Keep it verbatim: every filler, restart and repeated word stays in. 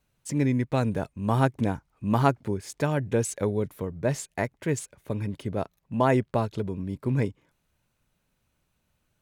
ꯏꯪ ꯑꯅꯤ ꯅꯤꯄꯥꯟꯗ ꯃꯍꯥꯛꯅ ꯃꯍꯥꯛꯄꯨ Stardust award four best actress ꯐꯪꯍꯟꯈꯤꯕ ꯃꯥꯏꯄꯥꯛꯂꯕ ꯃꯃꯤ ꯀꯨꯝꯍꯩ